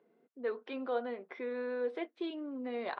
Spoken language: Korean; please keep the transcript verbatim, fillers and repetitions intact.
근데 웃긴 거는 그 세팅을